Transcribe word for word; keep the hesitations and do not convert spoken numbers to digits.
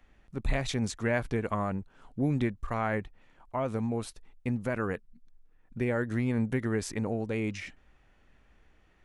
The passions grafted on wounded pride are the most inveterate. They are green and vigorous in old age.